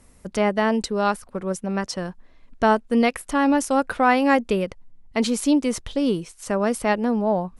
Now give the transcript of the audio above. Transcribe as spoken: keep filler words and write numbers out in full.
not dare then to ask what was the matter, but the next time I saw her crying I did, and she seemed displeased, so I said no more.